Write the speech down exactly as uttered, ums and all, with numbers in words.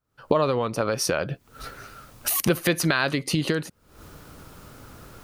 What other ones have I said? The Fitzmagic t-shirts.